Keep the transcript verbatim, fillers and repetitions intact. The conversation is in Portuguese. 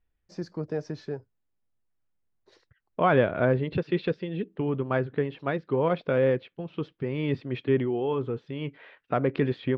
Vocês curtem assistir? Olha, a gente assiste assim de tudo, mas o que a gente mais gosta é tipo um suspense misterioso, assim, sabe aqueles filmes